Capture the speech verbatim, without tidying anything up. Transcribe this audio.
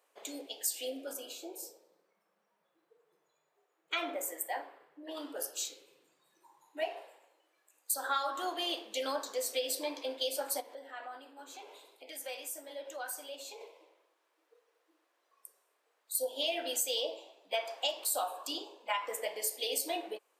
two extreme positions, and this is the mean position, right? So how do we denote displacement in case of simple harmonic motion? It is very similar to oscillation. So here we say that x of t, that is the displacement which